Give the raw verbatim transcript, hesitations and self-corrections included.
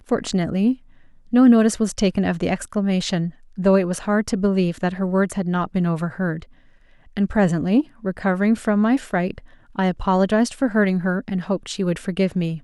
Fortunately, no notice was taken of the exclamation, though it was hard to believe that her words had not been overheard. And presently, recovering from my fright, I apologized for hurting her and hoped she would forgive me.